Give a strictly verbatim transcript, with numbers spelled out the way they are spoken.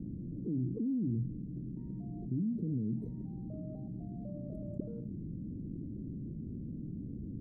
Ooh, ooh. We can make